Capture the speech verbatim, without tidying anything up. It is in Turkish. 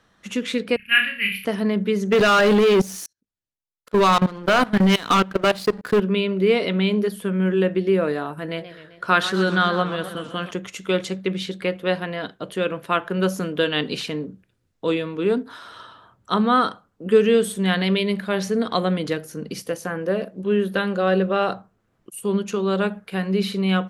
Küçük şirketlerde de işte hani biz bir aileyiz kıvamında hani arkadaşlık kırmayayım diye emeğin de sömürülebiliyor ya. Hani karşılığını alamıyorsun. Sonuçta küçük ölçekli bir şirket ve hani atıyorum farkındasın dönen işin oyun buyun. Ama görüyorsun yani emeğinin karşılığını alamayacaksın istesen de. Bu yüzden galiba sonuç olarak kendi işini yap